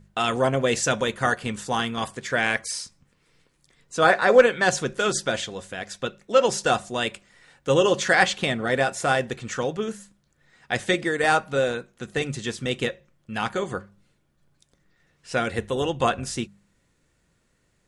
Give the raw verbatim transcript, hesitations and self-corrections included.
A runaway subway car came flying off the tracks. So I, I wouldn't mess with those special effects, but little stuff like the little trash can right outside the control booth, I figured out the, the thing to just make it knock over. So I would hit the little button, see